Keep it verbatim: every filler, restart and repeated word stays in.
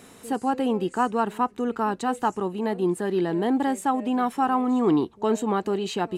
Se poate indica doar faptul că aceasta provine din țările membre sau din afara Uniunii. Consumatorii și